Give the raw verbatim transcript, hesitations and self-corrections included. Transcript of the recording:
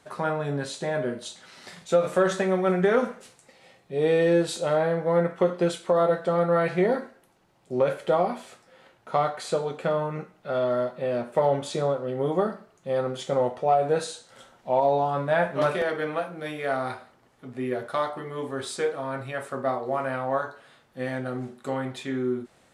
cleanliness standards. So the first thing I'm going to do is I'm going to put this product on right here. Liftoff caulk silicone uh, and foam sealant remover, and I'm just going to apply this all on that. Okay, I've been letting the uh, the uh, caulk remover sit on here for about one hour, and I'm going to